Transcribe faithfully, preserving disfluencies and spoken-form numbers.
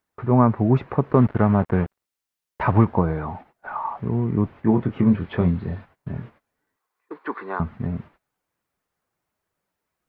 그동안 보고 싶었던 드라마들 다 볼 거예요. 야, 요, 요, 요것도 기분 좋죠, 이제. 네. 쭉쭉 그냥, 네.